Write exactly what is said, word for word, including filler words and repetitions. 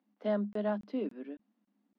temperatur